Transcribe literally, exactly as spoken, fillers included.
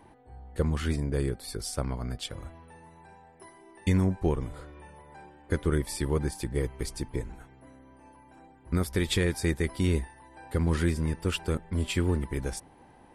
кому жизнь дает все с самого начала, и на упорных, которые всего достигают постепенно. Но встречаются и такие, кому жизнь не то что ничего не предоставит,